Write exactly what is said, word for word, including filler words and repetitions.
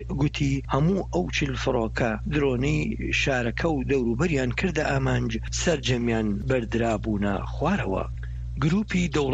گوتی هەموو ئەو چل فڕۆکە درۆنەی شارەکە و دەوروبەریان کردە ئامانج سەرجەمیان بەردرابوونە خوارەوە. گروپی دەوڵەت